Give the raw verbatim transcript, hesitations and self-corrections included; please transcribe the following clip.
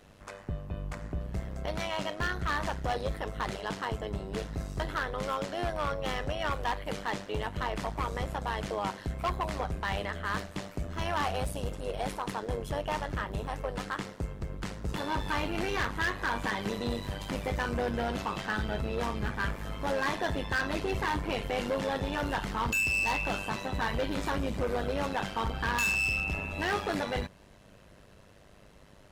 เป็นยังไงกันบ้างคะกับตัวยึดเข็มขัดนิรภัยตัวนี้ปัญหาน้องๆดื้องอแงไม่ยอมรัดเข็มขัดนิรภัยเพราะความไม่สบายตัวก็คงหมดไปนะคะให้ วาย เอ ซี ที เอส สอง สาม หนึ่งช่วยแก้ปัญหานี้ให้คุณนะคะสำหรับใครที่ไม่อยากพลาดข่าวสารดีๆกิจกรรมโดนๆของทางรถนิยมนะคะกดไลค์กดติดตามได้ที่แฟนเพจ เฟซบุ๊ก รถนิยม ดอท คอม และกด ซับสไครบ์ ได้ที่ช่อง ยูทูบ รถนิยม ดอท คอม ค่ะไม่ว่าคุณจะเป็น